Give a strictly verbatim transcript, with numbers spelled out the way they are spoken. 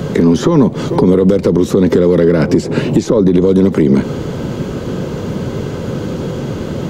che non sono come Roberta Bruzzone che lavora gratis, i soldi li vogliono prima.